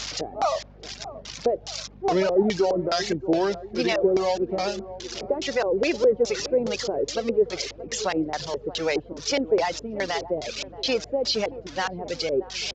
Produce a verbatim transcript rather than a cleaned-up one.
But I mean, are you going back and forth with you know, each other all the time? Doctor Bill, we've lived just extremely close. Let me just ex explain that whole situation. Tinsley, I'd seen her that day. She had said she had, did not have a date.